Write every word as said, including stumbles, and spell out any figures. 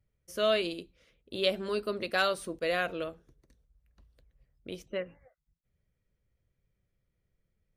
eso y, y es muy complicado superarlo, ¿viste?